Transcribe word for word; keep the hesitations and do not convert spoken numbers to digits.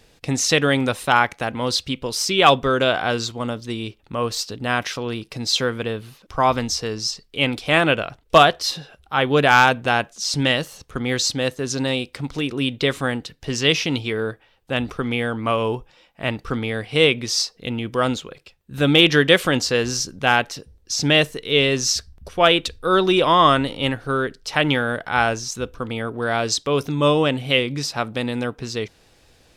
considering the fact that most people see Alberta as one of the most naturally conservative provinces in Canada. But I would add that Smith, Premier Smith, is in a completely different position here than Premier Moe and Premier Higgs in New Brunswick. The major difference is that Smith is quite early on in her tenure as the Premier, whereas both Moe and Higgs have been in their position